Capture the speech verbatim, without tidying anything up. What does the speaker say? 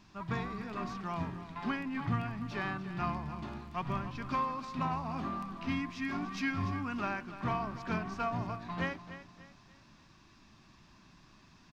A bale of straw when you crunch and gnaw. A bunch of coleslaw keeps you chewing like a cross-cut saw. Hey,